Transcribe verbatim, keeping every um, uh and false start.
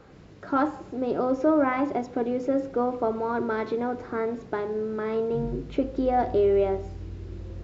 costs may also rise as producers go for more marginal tonnes by mining trickier areas